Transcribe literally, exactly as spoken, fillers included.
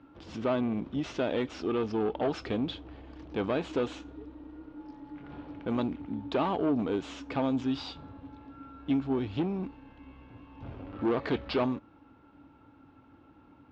seinen Easter Eggs oder so auskennt, der weiß, dass wenn man da oben ist, kann man sich irgendwo hin Rocket Jump